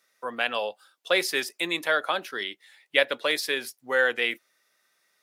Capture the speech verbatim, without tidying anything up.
environmental places in the entire country. Yet the places where they